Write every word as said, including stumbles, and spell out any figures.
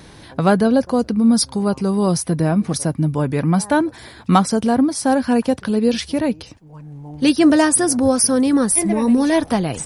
va davlat kotibimiz quvvatlovi ostida fursatni boy bermasdan maqsadlarimiz sari harakat qilaverish kerak. Lekin bilasiz, bu oson emas, muammolar talay.